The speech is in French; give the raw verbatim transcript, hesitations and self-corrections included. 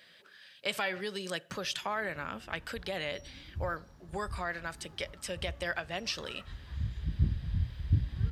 If I really like pushed hard enough, I could get it, or work hard enough to get to get there eventually.